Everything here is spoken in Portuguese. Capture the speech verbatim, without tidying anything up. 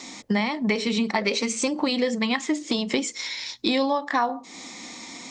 né? Deixa, de, deixa as cinco ilhas bem acessíveis e o local